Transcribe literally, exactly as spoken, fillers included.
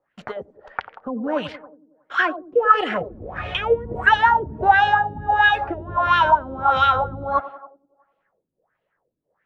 this. But wait, I got it!